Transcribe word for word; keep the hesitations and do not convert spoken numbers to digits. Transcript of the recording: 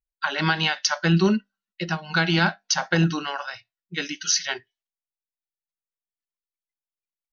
Alemania txapeldun eta Hungaria txapeldunorde gelditu ziren.